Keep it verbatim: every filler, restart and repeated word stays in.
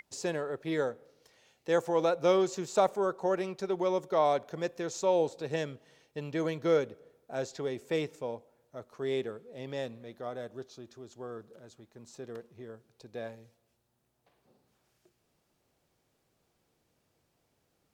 sinner appear. Therefore, let those who suffer according to the will of God commit their souls to him in doing good as to a faithful uh, Creator. Amen. May God add richly to his word as we consider it here today.